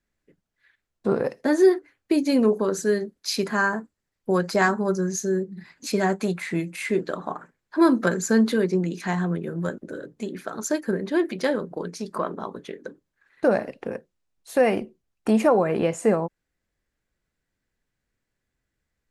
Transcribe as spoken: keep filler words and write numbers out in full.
对，但是毕竟如果是其他国家或者是其他地区去的话，他们本身就已经离开他们原本的地方，所以可能就会比较有国际观吧，我觉得。对对，所以的确我也是有